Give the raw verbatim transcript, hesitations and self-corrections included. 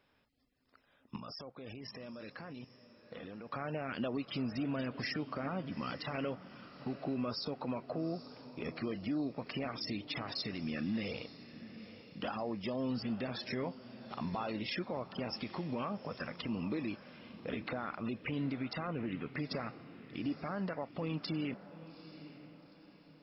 Masoko ya hisa ya Marekani yaliondokana na wiki nzima ya kushuka Jumatano, huku masoko makuu yakiwa juu kwa kiasi cha asilimia nne. Dow Jones Industrial ambayo ilishuka kwa kiasi kikubwa kwa tarakimu mbili katika vipindi vitano vilivyopita ilipanda kwa pointi